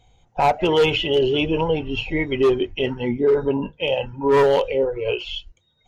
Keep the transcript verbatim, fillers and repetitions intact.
Population is evenly distributed in the urban and rural areas.